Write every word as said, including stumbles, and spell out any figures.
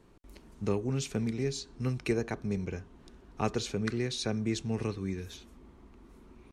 D'algunes famílies no en queda cap membre; altres famílies s'han vist molt reduïdes.